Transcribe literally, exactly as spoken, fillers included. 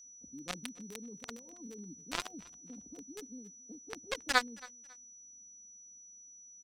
Die Banditen werden uns alle umbringen. Nein, das passiert nicht. Das passiert gar nicht.